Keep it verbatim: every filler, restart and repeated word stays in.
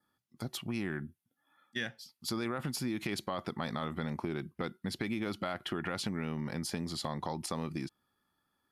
That's weird. Yeah. So they reference the U K spot that might not have been included, but Miss Piggy goes back to her dressing room and sings a song called Some of These.